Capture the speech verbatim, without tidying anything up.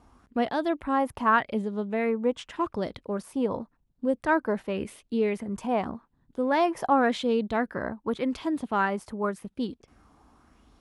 My other prize cat is of a very rich chocolate or seal, with darker face, ears, and tail. The legs are a shade darker, which intensifies towards the feet.